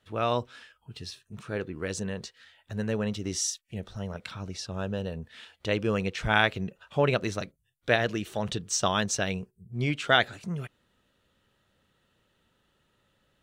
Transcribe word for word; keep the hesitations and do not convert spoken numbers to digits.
as well, which is incredibly resonant. And then they went into this, you know, playing like Carly Simon and debuting a track and holding up these like badly fonted signs saying new track, like new